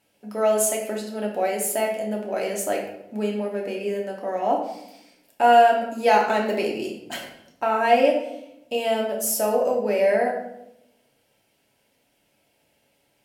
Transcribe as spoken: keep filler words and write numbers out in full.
a girl is sick versus when a boy is sick, and the boy is like way more of a baby than the girl. Um, yeah, I'm the baby. I am so aware